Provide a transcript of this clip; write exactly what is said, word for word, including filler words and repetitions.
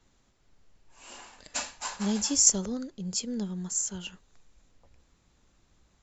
найди салон интимного массажа